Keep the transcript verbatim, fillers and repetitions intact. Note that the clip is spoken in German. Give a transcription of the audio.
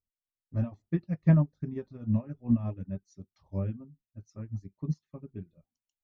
Wenn auf Bilderkennung trainierte neuronale Netze träumen, erzeugen sie kunstvolle Bilder.